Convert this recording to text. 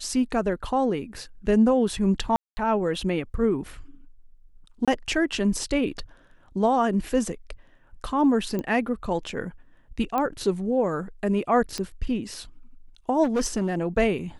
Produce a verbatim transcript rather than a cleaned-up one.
Seek other colleagues than those whom Tom Towers may approve. Let church and state, law and physic, commerce and agriculture, the arts of war and the arts of peace, all listen and obey,